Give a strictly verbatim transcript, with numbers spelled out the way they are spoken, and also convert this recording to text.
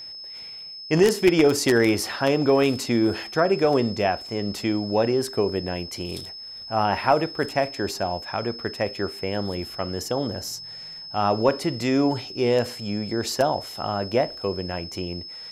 In this video series, I am going to try to go in depth into what is COVID nineteen, uh, how to protect yourself, how to protect your family from this illness, uh, what to do if you yourself uh, get COVID nineteen,